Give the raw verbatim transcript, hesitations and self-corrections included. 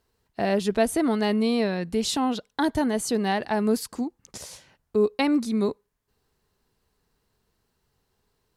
Euh, je passais mon année euh, d'échange international à Moscou, au M G I M O.